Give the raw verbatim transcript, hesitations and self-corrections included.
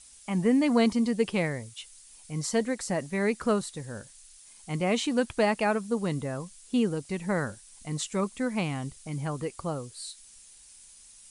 And then they went into the carriage, and Cedric sat very close to her, and as she looked back out of the window, he looked at her, and stroked her hand and held it close.